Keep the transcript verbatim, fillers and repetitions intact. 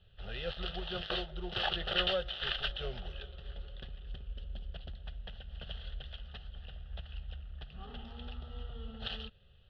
Но если будем друг друга прикрывать, то путем будет.